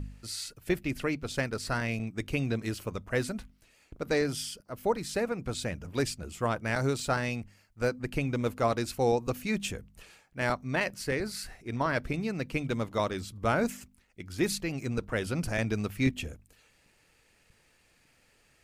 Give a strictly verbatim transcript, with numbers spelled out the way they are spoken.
fifty-three percent are saying the kingdom is for the present, but there's forty-seven percent of listeners right now who are saying that the kingdom of God is for the future. Now, Matt says, in my opinion, the kingdom of God is both existing in the present and in the future.